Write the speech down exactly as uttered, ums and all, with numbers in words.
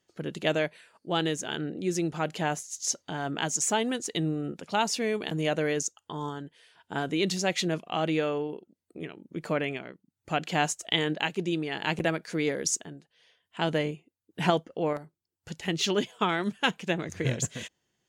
put it together. One is on using podcasts um, as assignments in the classroom, and the other is on uh, the intersection of audio, you know, recording or podcasts and academia, academic careers, and how they help or potentially harm academic careers.